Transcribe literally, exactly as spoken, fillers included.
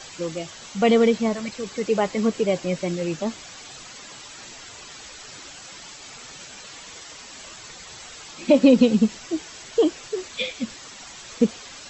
लोग हैं। बड़े-बड़े शहरों में छोटी-छोटी बातें होती रहती हैं सेन्योरिटा।